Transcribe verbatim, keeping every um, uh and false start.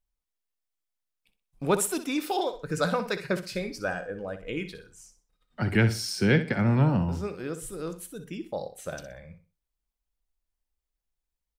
What's the default? Because I don't think I've changed that in like ages. I guess sick. I don't know. What's the, what's the default setting?